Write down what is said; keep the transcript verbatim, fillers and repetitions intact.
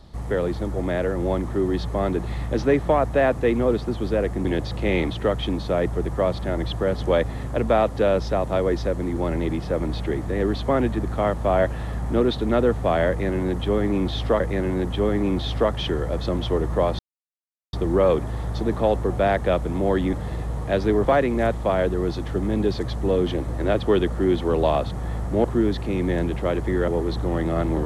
Fairly simple matter, and one crew responded. As they fought that, they noticed this was at a units came construction site for the Crosstown Expressway at about uh, South Highway seventy-one and eighty-seventh Street. They responded to the car fire, noticed another fire in an adjoining stru in an adjoining structure of some sort across the road. So they called for backup and more units. As they were fighting that fire, there was a tremendous explosion, and that's where the crews were lost. More crews came in to try to figure out what was going on.